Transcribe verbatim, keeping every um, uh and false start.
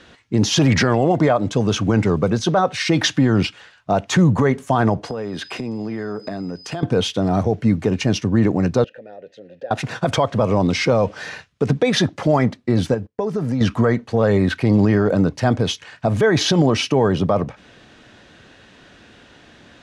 in City Journal. It won't be out until this winter, but it's about Shakespeare's uh, two great final plays, King Lear and The Tempest, and I hope you get a chance to read it when it does come out. It's an adaptation. I've talked about it on the show, but the basic point is that both of these great plays, King Lear and The Tempest, have very similar stories about a